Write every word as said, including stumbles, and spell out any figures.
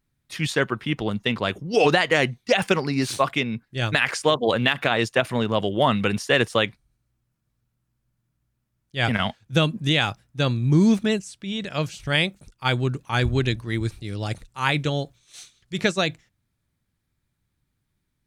two separate people and think like, whoa, that guy definitely is fucking yeah. max level, and that guy is definitely level one. But instead, it's like, yeah, you know, the yeah the movement speed of strength. I would I would agree with you. Like I don't because like